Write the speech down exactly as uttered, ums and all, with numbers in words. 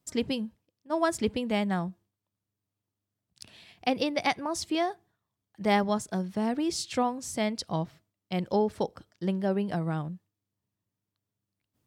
sleeping. No one sleeping there now. And in the atmosphere, there was a very strong scent of an old folk lingering around.